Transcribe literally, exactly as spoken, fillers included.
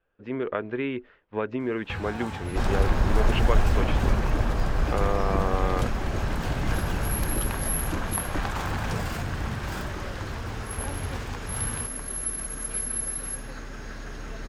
Владимир Андрей Владимирович Малютин, если я не могу ошибаться точно. А...